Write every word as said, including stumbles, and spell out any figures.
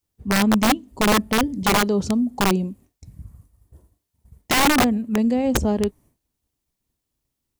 வாந்தி, குமட்டல், ஜலதோஷம் குறையும். தேனுடன் வெங்காய சாறு